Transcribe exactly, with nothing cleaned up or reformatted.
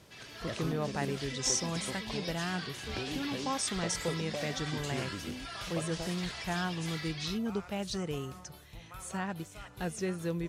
Porque o meu aparelho de som está quebrado e eu não posso mais comer pé de moleque, pois eu tenho um calo no dedinho do pé direito. Sabe, às vezes eu me